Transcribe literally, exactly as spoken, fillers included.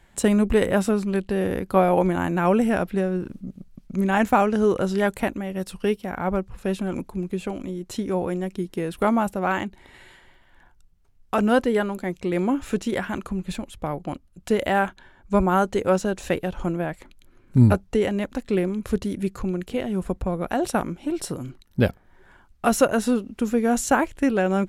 tænkte, nu bliver jeg så sådan lidt, øh, går jeg over min egen navle her, og bliver min egen faglighed. Altså, jeg er jo kendt med i retorik. Jeg har arbejdet professionelt med kommunikation i ti år, inden jeg gik uh, Scrum Master-vejen. Og noget af det, jeg nogle gange glemmer, fordi jeg har en kommunikationsbaggrund, det er, hvor meget det også er et fag og et håndværk. Mm. Og det er nemt at glemme, fordi vi kommunikerer jo for pokker alle sammen hele tiden. Ja. Og så, altså, du fik også sagt et eller andet